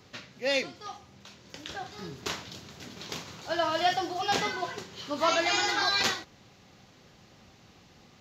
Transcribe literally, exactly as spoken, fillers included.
Game! Ala, hali atong buko na ito. Mabagal naman ang buko.